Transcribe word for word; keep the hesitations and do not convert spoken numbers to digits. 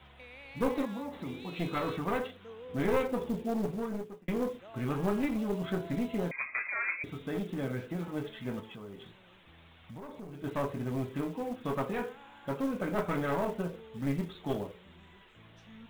Доктор Броксон, очень хороший врач, но, вероятно, в ту пору воин и патриот превозмогли в его душе целителя и составителя растерзанных членов человечества. Броксон записался рядовым стрелком в тот отряд, который тогда формировался вблизи Пскова.